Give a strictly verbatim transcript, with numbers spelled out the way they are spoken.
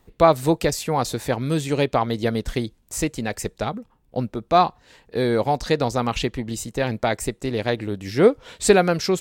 pas vocation à se faire mesurer par médiamétrie, c'est inacceptable. On ne peut pas euh, rentrer dans un marché publicitaire et ne pas accepter les règles du jeu. C'est la même chose